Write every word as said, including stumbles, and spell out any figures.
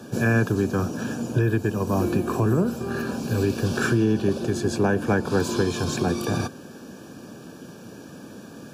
Add with a little bit about the color, and we can create it. This is lifelike restorations like that.